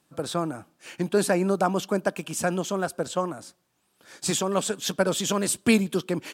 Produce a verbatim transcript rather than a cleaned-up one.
persona. Entonces ahí nos damos cuenta que quizás no son las personas, si son los, pero si son espíritus que